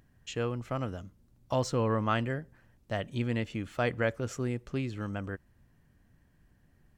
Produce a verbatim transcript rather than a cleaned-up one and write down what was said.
show in front of them. Also a reminder that even if you fight recklessly, please remember